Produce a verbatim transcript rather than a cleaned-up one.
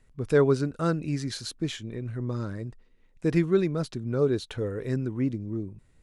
but there was an uneasy suspicion in her mind that he really must have noticed her in the reading room.